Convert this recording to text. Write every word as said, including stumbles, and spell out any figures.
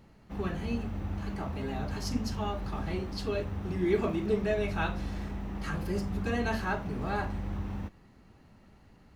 ควรให้ถ้ากลับไปแล้วถ้าชื่นชอบขอให้ช่วยรีวิวผมนิดนึงได้ไหมครับทาง Facebook ก็ได้นะครับหรือว่า